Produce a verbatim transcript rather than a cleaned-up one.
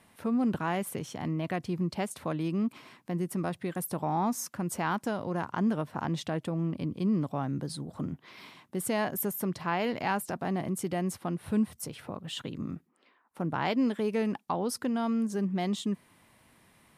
fünfunddreißig einen negativen Test vorlegen, wenn sie zum Beispiel Restaurants, Konzerte oder andere Veranstaltungen in Innenräumen besuchen. Bisher ist es zum Teil erst ab einer Inzidenz von fünfzig vorgeschrieben. Von beiden Regeln ausgenommen sind Menschen